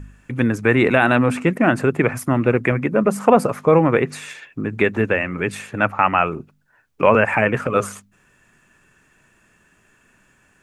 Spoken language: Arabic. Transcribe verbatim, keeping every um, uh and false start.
بالنسبه لي لا، انا مشكلتي مع انشيلوتي بحس ان هو مدرب جامد جدا، بس خلاص افكاره ما بقتش متجدده، يعني ما بقتش نافعه مع ال- الوضع الحالي خلاص.